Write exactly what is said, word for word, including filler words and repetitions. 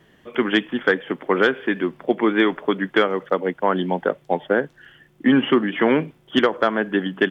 Notre objectif avec ce projet, c'est de proposer aux producteurs et aux fabricants alimentaires français une solution qui leur permette d'éviter